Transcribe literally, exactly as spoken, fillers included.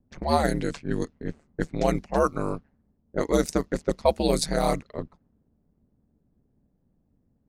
mind if you if if one partner if the if the couple has had a